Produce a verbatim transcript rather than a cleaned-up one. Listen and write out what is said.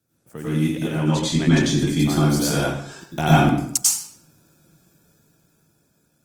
For the, uh, what you've mentioned a few times, uh, um,